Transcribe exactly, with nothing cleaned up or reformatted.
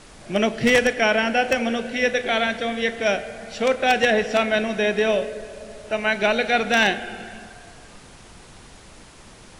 ਮਨੁੱਖੀ ਅਧਿਕਾਰਾਂ ਦਾ ਤੇ ਮਨੁੱਖੀ ਅਧਿਕਾਰਾਂ ਚੋਂ ਵੀ ਇੱਕ ਛੋਟਾ ਜਿਹਾ ਹਿੱਸਾ ਮੈਨੂੰ ਦੇ ਦਿਓ ਤਾਂ ਮੈਂ ਗੱਲ ਕਰਦਾ